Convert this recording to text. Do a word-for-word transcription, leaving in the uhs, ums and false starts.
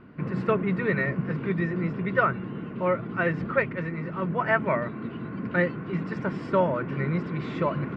to stop you doing it as good as it needs to be done, or as quick as it needs, or whatever. It, he's just a sod and he needs to be shot in the